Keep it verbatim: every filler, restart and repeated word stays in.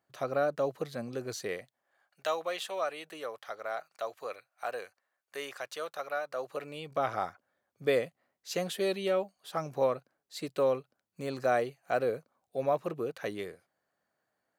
थाग्रा दाउफोरजों लोगोसे दावबायस'आरि दैयाव थाग्रा दाउफोर आरो दै खाथियाव थाग्रा दाउफोरनि बाहा, बे सेंक्सुयेरियाव सांभर, चीतल, नीलगाय आरो अमाफोरबो थायो।